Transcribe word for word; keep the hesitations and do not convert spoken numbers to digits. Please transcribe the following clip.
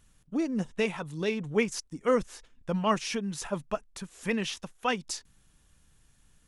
When they have laid waste the earth, the Martians have but to finish the fight.